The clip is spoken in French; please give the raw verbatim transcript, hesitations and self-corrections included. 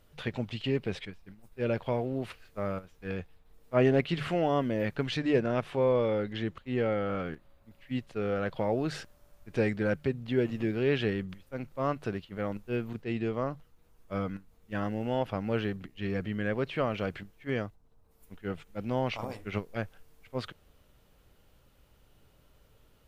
Très compliqué parce que c'est monté à la Croix-Rouge. Ça, c'est... enfin, il y en a qui le font, hein, mais comme je t'ai dit, la dernière fois euh, que j'ai pris euh, une cuite euh, à la Croix-Rousse, c'était avec de la paix de Dieu à dix degrés. J'avais bu cinq pintes, l'équivalent de deux bouteilles de vin. Euh, Il y a un moment, enfin, moi j'ai bu- j'ai abîmé la voiture, hein, j'aurais pu me tuer, hein. Donc euh, maintenant, je Ah pense ouais. que je, ouais, je pense que